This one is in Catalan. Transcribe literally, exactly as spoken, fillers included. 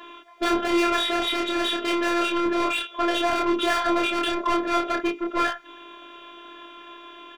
La anterior va ser el setze de setembre de dos mil dos, quan es va rebutjar la mesura en contra del Partit Popular.